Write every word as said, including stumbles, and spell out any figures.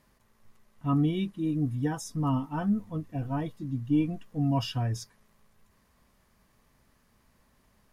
Armee gegen Wjasma an und erreichte die Gegend um Moschaisk.